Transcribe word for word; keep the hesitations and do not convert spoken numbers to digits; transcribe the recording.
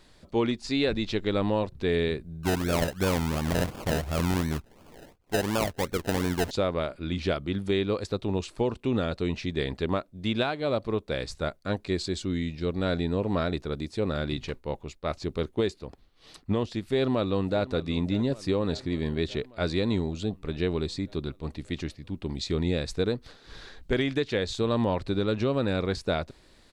Polizia dice che la morte della donna Mahsa Amini, fermata perché non indossava l'hijab, il velo, è stato uno sfortunato incidente, ma dilaga la protesta, anche se sui giornali normali, tradizionali, c'è poco spazio per questo. Non si ferma l'ondata di indignazione, scrive invece Asia News, il pregevole sito del Pontificio Istituto Missioni Estere, per il decesso, la morte della giovane arrestata